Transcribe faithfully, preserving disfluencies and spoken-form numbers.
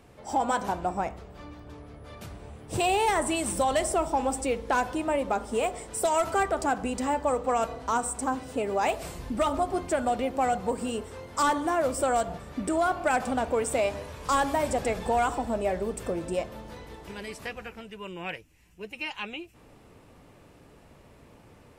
সমাধান নহয়। সেয়ে আজি জলেশ্বৰ সমষ্টিৰ টাকিমাৰীবাসীয়ে চৰকাৰ তথা বিধায়কৰ ওপৰত আস্থা হেৰুৱাই ব্ৰহ্মপুত্ৰ নদীৰ পাৰত বহি আল্লাহৰ ওচৰত দুৱা প্ৰাৰ্থনা কৰিছে, আল্লাই যাতে গৰাখহনীয়া ৰোধ কৰি দিয়ে। মানে স্থায়ী প্ৰটেকশ্যন দিব নোৱাৰে, গতিকে আমি